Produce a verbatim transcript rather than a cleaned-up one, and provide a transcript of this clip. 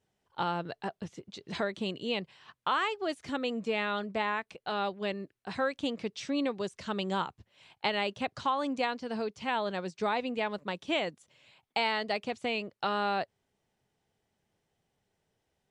um, Hurricane Ian. I was coming down back uh, when Hurricane Katrina was coming up, and I kept calling down to the hotel, and I was driving down with my kids, and I kept saying, uh,